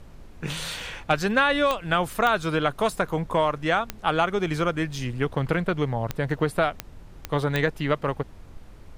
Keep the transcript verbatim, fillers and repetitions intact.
A gennaio, naufragio della Costa Concordia al largo dell'isola del Giglio con trentadue morti. Anche questa cosa negativa, però